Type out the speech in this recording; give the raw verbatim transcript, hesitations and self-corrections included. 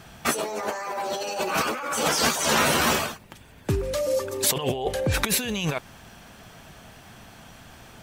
その後複数人が